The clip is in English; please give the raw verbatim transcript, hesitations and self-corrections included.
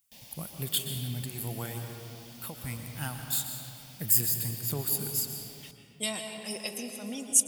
quite literally in a medieval way, copying out existing sources. Yeah, I, I think for me this